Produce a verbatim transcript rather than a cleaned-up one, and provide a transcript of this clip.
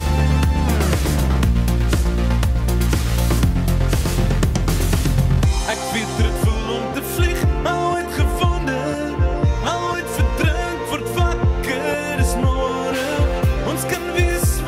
Ek weet dit voel om te vlieg, maar ooit gevonden, maar ooit verdrink, word wakker, is môre, ons kan wees